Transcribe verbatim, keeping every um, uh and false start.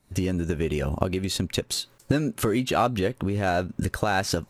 at the end of the video. I'll give you some tips. Then for each object, we have the class of